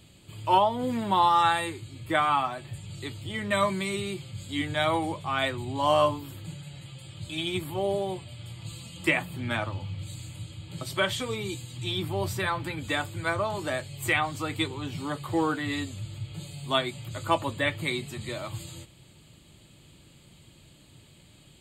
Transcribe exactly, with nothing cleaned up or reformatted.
Oh my God. If you know me, you know I love evil death metal. Especially evil sounding death metal that sounds like it was recorded like a couple decades ago.